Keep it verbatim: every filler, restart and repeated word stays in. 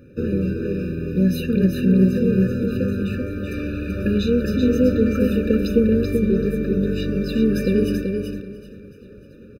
Bien sûr, la simulation est assez chouette. Euh, j'ai utilisé donc du papier mâche, des disques de chez vous savez, vous savez.